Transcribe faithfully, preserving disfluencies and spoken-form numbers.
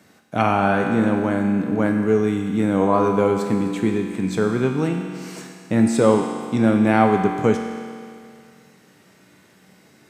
uh, you know, when, when really, you know, a lot of those can be treated conservatively. And so, you know, now with the push